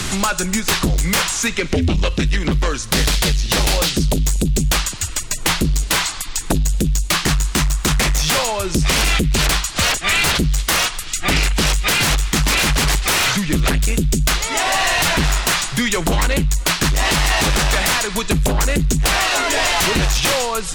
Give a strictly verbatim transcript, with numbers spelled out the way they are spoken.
My the musical mix, seeking people of the universe, bitch, it's yours. It's yours. Do you like it? Yeah. Do you want it? Yeah. If you had it, would you want it? Hell yeah. Well, it's yours.